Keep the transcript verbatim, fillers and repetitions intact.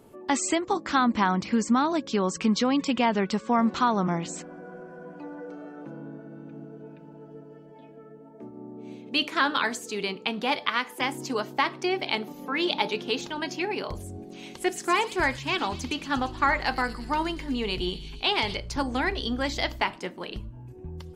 A simple compound whose molecules can join together to form polymers. Become our student and get access to effective and free educational materials. Subscribe to our channel to become a part of our growing community and to learn English effectively.